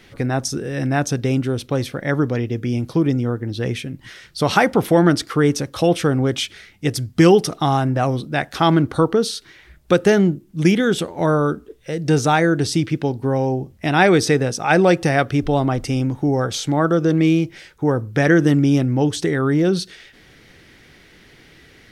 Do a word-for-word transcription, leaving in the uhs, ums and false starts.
And that's and that's a dangerous place for everybody to be, including the organization. So high performance creates a culture in which it's built on those, that common purpose, but then leaders are desire to see people grow. And I always say this, I like to have people on my team who are smarter than me, who are better than me in most areas.